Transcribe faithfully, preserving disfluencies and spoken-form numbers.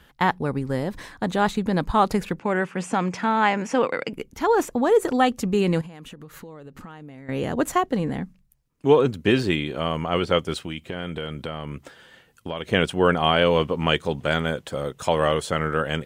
at Where We Live. Uh, Josh, you've been a politics reporter for some time. So tell us, what is it like to be in New Hampshire before the primary? Uh, what's happening there? Well, it's busy. Um, I was out this weekend, and um, a lot of candidates were in Iowa, but Michael Bennet, uh, Colorado senator, and